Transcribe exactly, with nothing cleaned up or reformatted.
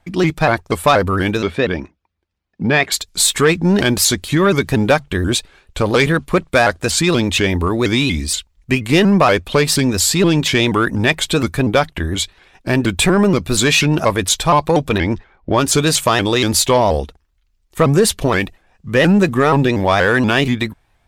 Tightly pack the fiber into the fitting. Next, straighten and secure the conductors to later put back the sealing chamber with ease. Begin by placing the sealing chamber next to the conductors and determine the position of its top opening once it is finally installed. From this point, bend the grounding wire ninety degrees.